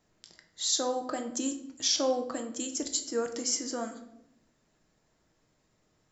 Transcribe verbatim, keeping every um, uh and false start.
шоу кондитер четвертый сезон